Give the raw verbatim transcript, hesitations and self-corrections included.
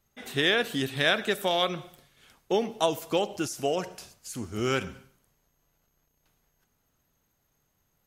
her, hierher gefahren, um auf Gottes Wort zu hören.